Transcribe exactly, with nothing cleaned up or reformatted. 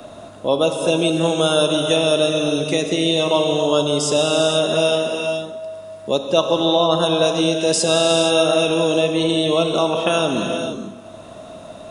وبث منهما رجالا كثيرا ونساء واتقوا الله الذي تساءلون به والأرحام